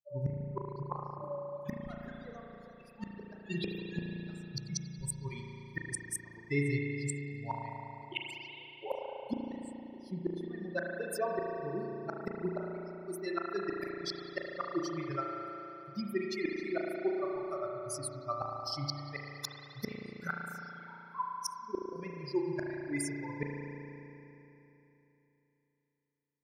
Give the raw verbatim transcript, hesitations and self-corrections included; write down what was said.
și de ce mai modalități au de apărut la deputate și ăsta e la fel de practic ca pe cei de la din fericire ceilalți pot raporta dacă găsesc un cadavru și începe democrație. Singurul moment din joc în care trebuie să vorbim